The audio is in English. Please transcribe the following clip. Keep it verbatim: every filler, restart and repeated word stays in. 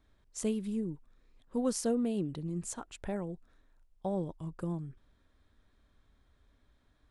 Save you, who were so maimed and in such peril, all are gone.